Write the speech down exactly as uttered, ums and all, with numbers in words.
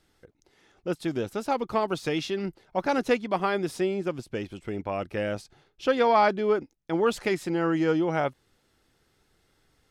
Let's do this. Let's have a conversation. I'll kind of take you behind the scenes of the Space Between podcast, show you how I do it, and worst case scenario, you'll have